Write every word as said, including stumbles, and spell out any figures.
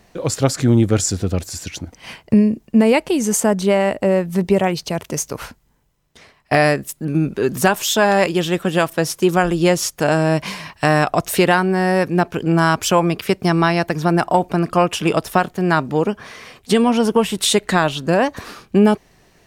Ostrawski Uniwersytet Artystyczny. Na jakiej zasadzie wybieraliście artystów? Zawsze, jeżeli chodzi o festiwal, jest otwierany na, na przełomie kwietnia, maja tak zwany open call, czyli otwarty nabór, gdzie może zgłosić się każdy. No,